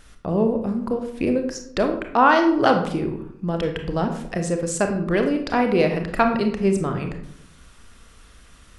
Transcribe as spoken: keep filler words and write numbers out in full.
"Oh, Uncle Felix, don't I love you!" muttered Bluff, as if a sudden brilliant idea had come into his mind.